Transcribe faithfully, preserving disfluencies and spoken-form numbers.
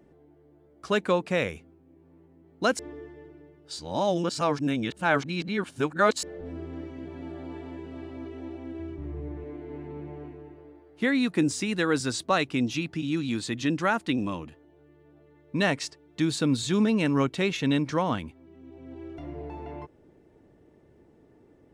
Click OK. Let's slow sounding it as these dear guts. Here you can see there is a spike in G P U usage in drafting mode. Next, do some zooming and rotation in drawing.